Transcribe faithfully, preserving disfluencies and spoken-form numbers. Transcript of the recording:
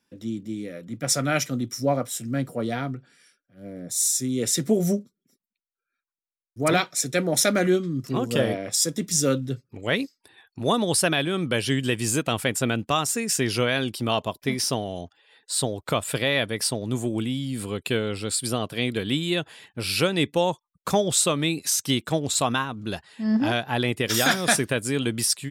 des, des, euh, des personnages qui ont des pouvoirs absolument incroyables. Euh, c'est, c'est pour vous. Voilà, c'était mon ça m'allume pour okay. euh, cet épisode. Oui. Moi, mon ça m'allume, ben, j'ai eu de la visite en fin de semaine passée. C'est Joël qui m'a apporté son, son coffret avec son nouveau livre que je suis en train de lire. Je n'ai pas consommé ce qui est consommable mm-hmm. euh, à l'intérieur, c'est-à-dire le biscuit